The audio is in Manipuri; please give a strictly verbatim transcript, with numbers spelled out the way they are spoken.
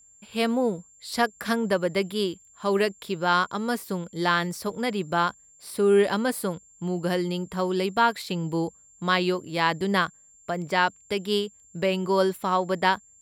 ꯍꯦꯃꯨ, ꯁꯛ ꯈꯪꯗꯕꯗꯒꯤ ꯍꯧꯔꯛꯈꯤꯕ ꯑꯃꯁꯨꯡ ꯂꯥꯟ ꯁꯣꯛꯅꯔꯤꯕ ꯁꯨꯔ ꯑꯃꯁꯨꯡ ꯃꯨꯘꯜ ꯅꯤꯡꯊꯧ ꯂꯩꯕꯥꯛꯁꯤꯡꯕꯨ ꯃꯥꯌꯣꯛ ꯌꯥꯗꯨꯅ ꯄꯟꯖꯥꯕꯇꯒꯤ ꯕꯦꯡꯒꯣꯜ ꯐꯥꯎꯕꯗ